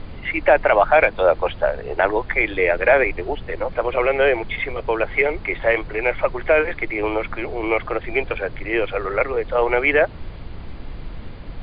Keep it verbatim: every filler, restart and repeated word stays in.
necesita trabajar a toda costa en algo que le agrade y le guste, ¿no? Estamos hablando de muchísima población que está en plenas facultades, que tiene unos, unos conocimientos adquiridos a lo largo de toda una vida